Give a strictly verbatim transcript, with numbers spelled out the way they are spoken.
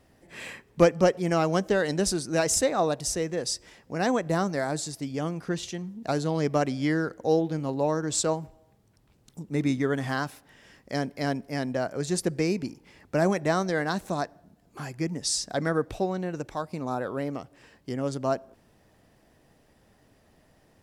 But, but you know, I went there, and this is, I say all that to say this. When I went down there, I was just a young Christian. I was only about a year old in the Lord or so, maybe a year and a half, and and and uh, it was just a baby. But I went down there, and I thought, my goodness. I remember pulling into the parking lot at Rhema. You know, it was about